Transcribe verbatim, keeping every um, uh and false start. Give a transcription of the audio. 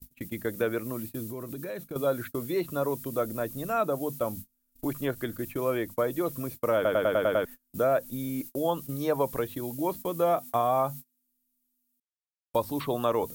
Чеки, когда вернулись из города Гай, сказали, что весь народ туда гнать не надо, вот там пусть несколько человек пойдет, мы справимся. Да, и он не вопросил Господа, а послушал народ.